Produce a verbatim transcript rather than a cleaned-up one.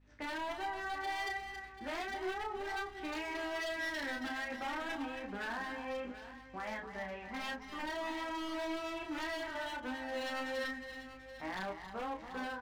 Scarlet, then who will cheer my bonny bride when they have slain her lover? Out spoke the